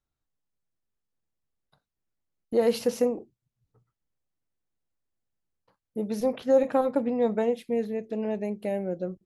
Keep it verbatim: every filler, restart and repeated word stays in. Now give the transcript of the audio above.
Ya işte sen ya bizimkileri kanka bilmiyorum. Ben hiç mezuniyet dönemine denk gelmedim.